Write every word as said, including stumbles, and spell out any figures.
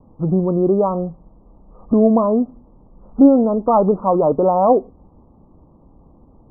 ได้ยินวันนี้หรือยังรู้ไหมเรื่องนั้นกลายเป็นข่าวใหญ่ไปแล้ว